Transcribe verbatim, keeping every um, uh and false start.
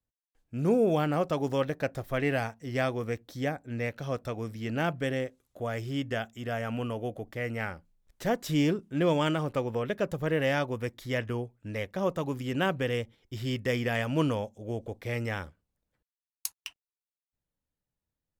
Nũ wanahota gũthondeka tabarĩra ya gũthekia na ĩkahota gũthiĩ na mbere kwa ihinda iraya mũno gũkũ Kenya? Churchill nĩwe wanahota gũthondeka tabarĩra ya gũthekia andũ na ĩkahota gũthiĩ na mbere ihinda iraya mũno gũkũ Kenya.